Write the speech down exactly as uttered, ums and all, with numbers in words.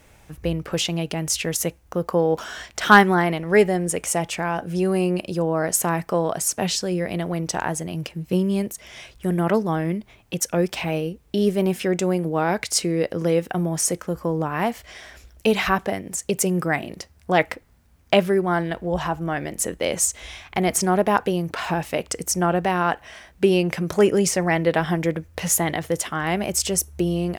been pushing against your cyclical timeline and rhythms, et cetera, viewing your cycle, especially your inner winter, as an inconvenience, you're not alone. It's okay. Even if you're doing work to live a more cyclical life, it happens. It's ingrained. Like, everyone will have moments of this. And it's not about being perfect. It's not about being completely surrendered one hundred percent of the time. It's just being